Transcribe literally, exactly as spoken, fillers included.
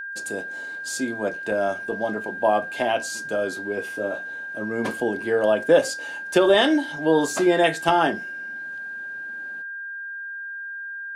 to see what uh, the wonderful Bob Katz does with uh, a room full of gear like this. Till then, we'll see you next time.